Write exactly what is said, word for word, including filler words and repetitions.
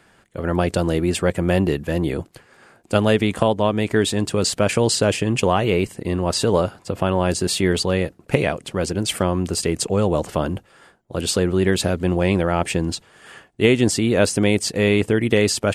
Governor Mike Dunleavy's recommended venue. Dunleavy called lawmakers into a special session July eighth in Wasilla to finalize this year's payout to residents from the state's oil wealth fund. Legislative leaders have been weighing their options. The agency estimates a thirty-day special